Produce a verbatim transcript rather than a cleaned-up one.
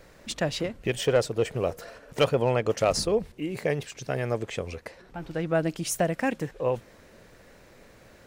W czasie? Pierwszy raz od ośmiu lat. Trochę wolnego czasu i chęć przeczytania nowych książek. Pan tutaj ma jakieś stare karty? O